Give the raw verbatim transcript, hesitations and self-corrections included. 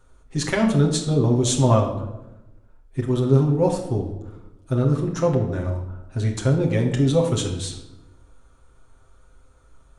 His countenance no longer smiled. It was a little wrathful and a little troubled now, as he turned again to his officers.